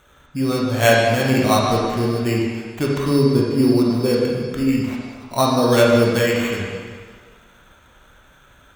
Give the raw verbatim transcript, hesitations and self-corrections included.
You have had many opportunities to prove that you would live in peace on the reservation.